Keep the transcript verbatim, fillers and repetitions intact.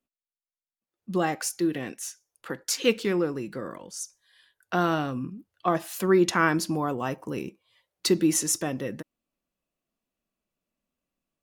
Black students, particularly girls, um, are three times more likely to be suspended.